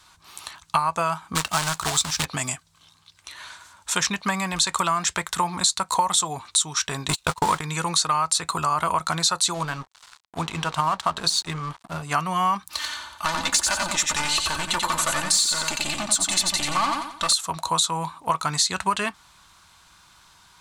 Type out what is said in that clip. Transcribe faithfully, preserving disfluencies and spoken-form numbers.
aber mit einer großen Schnittmenge. Für Schnittmengen im säkularen Spektrum ist der Corso zuständig, der Koordinierungsrat säkularer Organisationen. Und in der Tat hat es im Januar ein Expertengespräch per Videokonferenz gegeben zu diesem Thema, das vom Corso organisiert wurde.